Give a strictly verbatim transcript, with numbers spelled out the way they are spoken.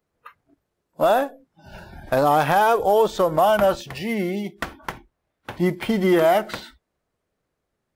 right? And I have also minus g dp dx